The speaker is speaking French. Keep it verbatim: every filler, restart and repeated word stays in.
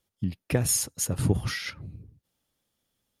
Il casse sa fourche.